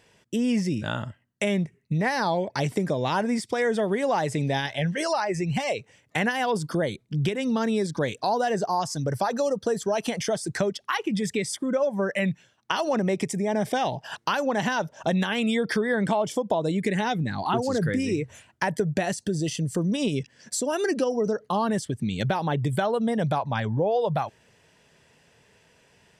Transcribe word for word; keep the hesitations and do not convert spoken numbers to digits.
Easy. Nah. And now I think a lot of these players are realizing that and realizing, hey, N I L is great. Getting money is great. All that is awesome. But if I go to a place where I can't trust the coach, I could just get screwed over, and I want to make it to the N F L. I want to have a nine-year career in college football that you can have now. Which I want to be at the best position for me. So I'm going to go where they're honest with me about my development, about my role, about